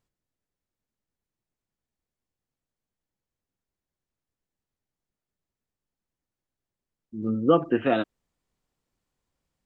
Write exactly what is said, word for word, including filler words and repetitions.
بالظبط فعلا.